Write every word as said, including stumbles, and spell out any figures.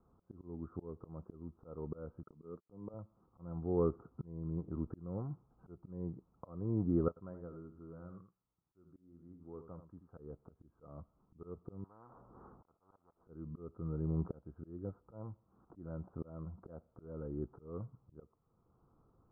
pszichológus voltam, aki az utcáról beesik a börtönbe, hanem volt némi rutinom, sőt még a négy évet megelőzően több évig voltam tiszthelyettes is a börtönben. A legegyszerűbb börtönőri munkát is végeztem, kilencvenkettő elejétől,